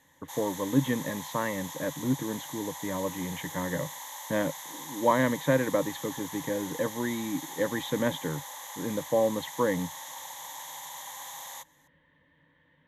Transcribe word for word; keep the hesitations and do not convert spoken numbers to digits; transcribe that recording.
for Religion and Science at Lutheran School of Theology in Chicago. Now, why I'm excited about these folks is because every every semester, in the fall and the spring,